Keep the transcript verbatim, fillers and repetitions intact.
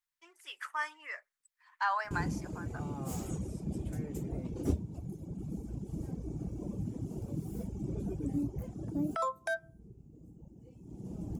星际穿越，哎，我也蛮喜欢的。啊，星际穿越这个电影。